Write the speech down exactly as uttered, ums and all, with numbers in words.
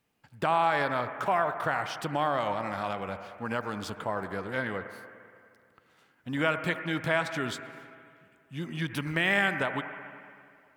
Die in a car crash tomorrow. I don't know how that would happen. We're never in the car together. Anyway. And you got to pick new pastors. You, you demand that we